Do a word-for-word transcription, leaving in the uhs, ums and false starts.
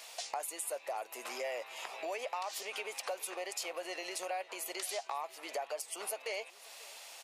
आशीष सत्यार्थी जी है। वही आप सभी के बीच कल सुबह छह बजे रिलीज हो रहा है टी सीरीज से, आप सभी जाकर सुन सकते हैं।